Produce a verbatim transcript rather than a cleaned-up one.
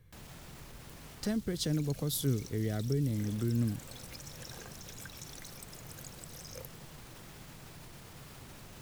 Temperature no bɔkɔ so ewiabre na enwebere no.